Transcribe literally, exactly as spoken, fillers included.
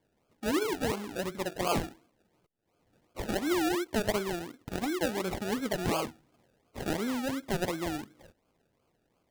எண்ணிகளும் இருந்திருக்கலாம். ஒன்னையும் தவறையும் பிறந்த ஒரு சிநேகிதம்தான் ஒன்னையும் தவறையும்